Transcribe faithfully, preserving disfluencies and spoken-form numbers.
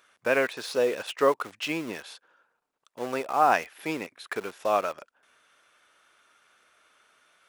Better to say a stroke of genius. Only I, Phoenix, could have thought of it.